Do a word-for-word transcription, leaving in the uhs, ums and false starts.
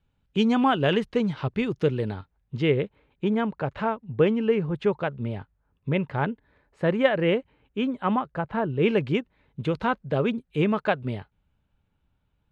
ᱤᱧ ᱟᱢᱟᱜ ᱞᱟᱹᱞᱤᱥ ᱛᱮᱧ ᱦᱟᱹᱯᱤ ᱩᱛᱟᱹᱨ ᱞᱮᱱᱟ ᱡᱮ ᱤᱧ ᱟᱢ ᱠᱟᱛᱷᱟ ᱵᱟᱹᱧ ᱞᱟᱹᱭ ᱦᱚᱪᱚ ᱠᱟᱫ ᱢᱮᱭᱟ, ᱢᱮᱱᱠᱷᱟᱱ ᱥᱟᱹᱨᱤᱭᱟᱜ ᱨᱮ ᱤᱧ ᱟᱢᱟᱜ ᱠᱟᱛᱷᱟ ᱞᱟᱹᱭ ᱞᱟᱹᱜᱤᱫ ᱡᱚᱛᱷᱟᱛ ᱫᱟᱣᱤᱧ ᱮᱢ ᱟᱠᱟᱫ ᱢᱮᱭᱟ ᱾